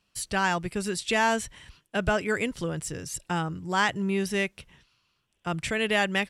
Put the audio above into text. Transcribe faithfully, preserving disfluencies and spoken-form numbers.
style because it's jazz about your influences, um, Latin music, um, Trinidad, Me-